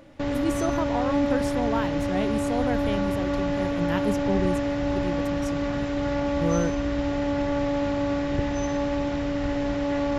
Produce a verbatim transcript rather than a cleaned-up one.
Because we still have our own personal lives, right? We still have our families that are taken care of, and that is always going to be what's most important. Your